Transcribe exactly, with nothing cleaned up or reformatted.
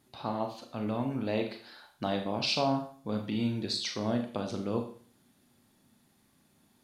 path along Lake Naivasha were being destroyed by the local